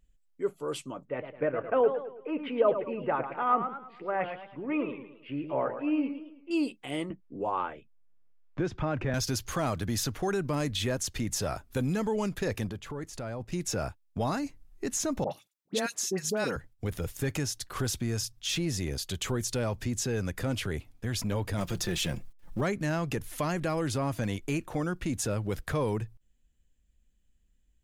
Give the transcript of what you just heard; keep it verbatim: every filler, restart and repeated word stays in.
your first month. That's BetterHelp, H-E-L-P dot com slash Greeny, G R E E N Y. This podcast is proud to be supported by Jets Pizza, the number one pick in Detroit-style pizza. Why? It's simple. Jets is better. With the thickest, crispiest, cheesiest Detroit-style pizza in the country, there's no competition. Right now, get five dollars off any eight-corner pizza with code